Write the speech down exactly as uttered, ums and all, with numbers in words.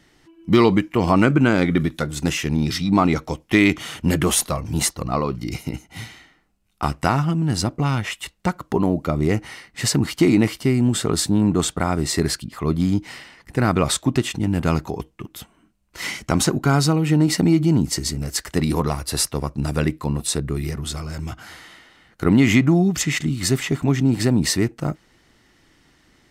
Bylo by to hanebné, kdyby tak vznešený Říman jako ty nedostal místo na lodi. A táhl mne za plášť tak ponoukavě, že jsem chtěj nechtěj musel s ním do správy syrských lodí, která byla skutečně nedaleko odtud. Tam se ukázalo, že nejsem jediný cizinec, který hodlá cestovat na Velikonoce do Jeruzaléma. Kromě Židů přišlých ze všech možných zemí světa